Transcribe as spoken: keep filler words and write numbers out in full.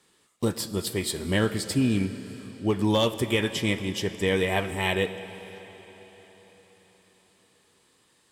let's let's face it, America's team would love to get a championship there. They haven't had it.